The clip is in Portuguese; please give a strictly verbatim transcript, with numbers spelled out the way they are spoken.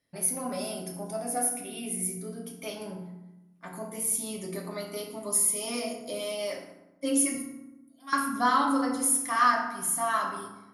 Nesse momento, com todas as crises e tudo que tem acontecido, que eu comentei com você, é, tem sido uma válvula de escape, sabe?